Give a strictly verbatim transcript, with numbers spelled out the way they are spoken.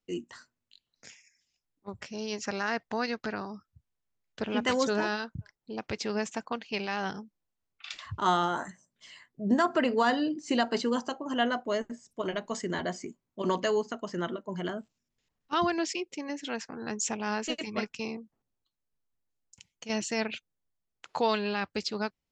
Edita. Ok, ensalada de pollo, pero, pero ¿Sí la te gusta? pechuga, la pechuga está congelada. Ah, no, pero igual si la pechuga está congelada la puedes poner a cocinar así. ¿O no te gusta cocinarla congelada? Ah, bueno, sí, tienes razón. La ensalada se Sí, tiene pues, que, que hacer con la pechuga